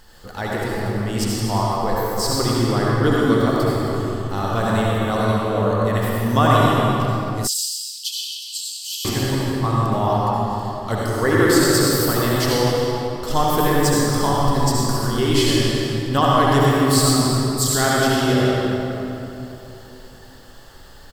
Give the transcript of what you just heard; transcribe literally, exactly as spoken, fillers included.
I get to have an amazing talk with somebody who I really look up to uh, by the name of Melanie Moore. And if money is going to unlock a greater sense of financial confidence and competence and creation, not by giving you some strategy